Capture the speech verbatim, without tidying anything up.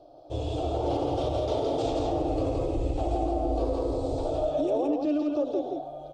ఎవరు తెలుగుతుంది